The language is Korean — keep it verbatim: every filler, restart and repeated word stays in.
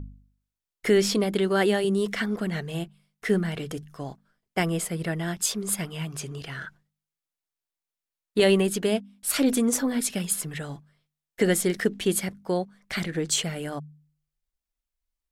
그 신하들과 여인이 강권하매 그 말을 듣고 땅에서 일어나 침상에 앉으니라. 여인의 집에 살진 송아지가 있으므로 그것을 급히 잡고 가루를 취하여